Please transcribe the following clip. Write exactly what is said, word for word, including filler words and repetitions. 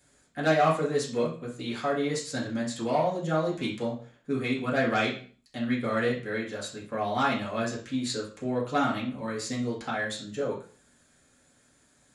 And I offer this book with the heartiest sentiments to all the jolly people who hate what I write and regard it, very justly for all I know, as a piece of poor clowning or a single tiresome joke.